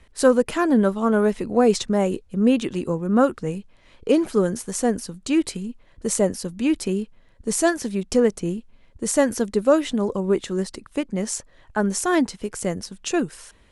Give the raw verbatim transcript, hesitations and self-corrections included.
So the canon of honorific waste may, immediately or remotely, influence the sense of duty, the sense of beauty, the sense of utility, the sense of devotional or ritualistic fitness, and the scientific sense of truth.